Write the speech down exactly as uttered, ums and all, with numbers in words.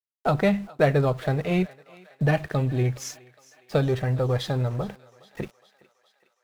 Okay, that is option A. That completes solution to question number three.